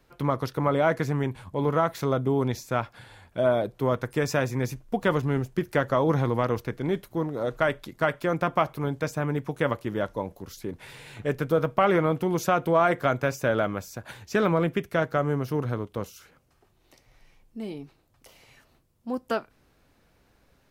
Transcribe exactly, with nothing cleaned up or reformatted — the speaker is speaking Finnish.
koska mä olin aikaisemmin ollut Raksalla duunissa tuota kesäisin ja sitten Pukevassa myymässä pitkään aikaa urheiluvarusteita. Nyt kun kaikki, kaikki on tapahtunut, niin tässähän meni Pukevakin vielä konkurssiin. Että tuota, paljon on tullut saatua aikaan tässä elämässä. Siellä mä olin pitkään aikaa myymässä urheilutossuja. Niin, mutta